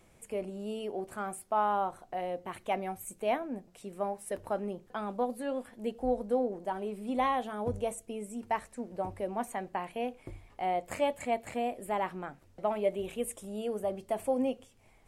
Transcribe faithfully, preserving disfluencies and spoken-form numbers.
que lié au transport euh, par camions-citernes qui vont se promener en bordure des cours d'eau, dans les villages en Haute-Gaspésie, partout. Donc, euh, moi, ça me paraît euh, très, très, très alarmant. Bon, il y a des risques liés aux habitats fauniques.